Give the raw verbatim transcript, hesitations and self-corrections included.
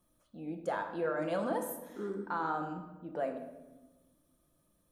you doubt your own illness, mm. um, you blame